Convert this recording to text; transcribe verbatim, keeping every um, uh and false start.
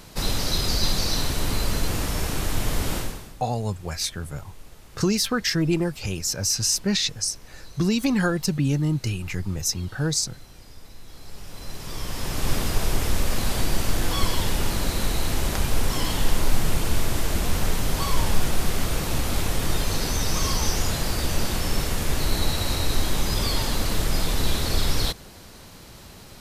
all of Westerville. Police were treating her case as suspicious, believing her to be an endangered missing person.